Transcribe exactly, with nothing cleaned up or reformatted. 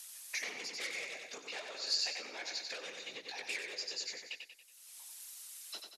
Dreams say Ethiopia was the second largest village in the Tiberias district.